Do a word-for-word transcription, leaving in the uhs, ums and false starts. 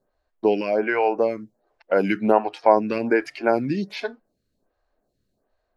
Dolaylı yoldan e, Lübnan mutfağından da etkilendiği için